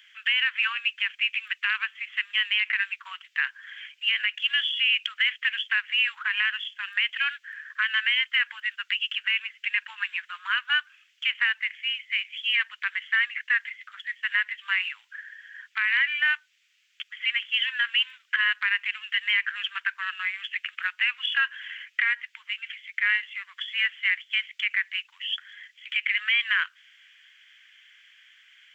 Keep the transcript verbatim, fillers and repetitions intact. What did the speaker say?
Βέρα βιώνει και αυτή την μετάβαση σε μια νέα κανονικότητα. Η ανακοίνωση του δεύτερου σταδίου χαλάρωσης των μέτρων αναμένεται από την τοπική κυβέρνηση την επόμενη εβδομάδα και θα τεθεί σε ισχύ από τα μεσάνυχτα της εικοστής ενάτης Μαΐου. Παράλληλα, συνεχίζουν να μην α, παρατηρούνται νέα κρούσματα κορονοϊού στην πρωτεύουσα, κάτι που δίνει φυσικά αισιοδοξία σε αρχές και κατοίκους. Συγκεκριμένα,